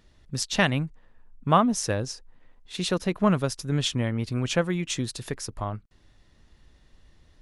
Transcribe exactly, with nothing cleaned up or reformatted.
Miss Channing, Mamma says she shall take one of us to the missionary meeting, whichever you choose to fix upon.